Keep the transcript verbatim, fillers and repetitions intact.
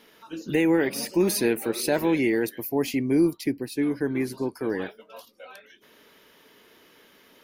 They were exclusive for several years before she moved to pursue her musical career.